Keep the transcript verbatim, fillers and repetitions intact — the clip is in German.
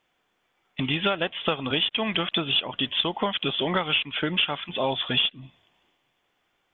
In dieser letzteren Richtung dürfte sich auch die Zukunft des ungarischen Filmschaffens ausrichten.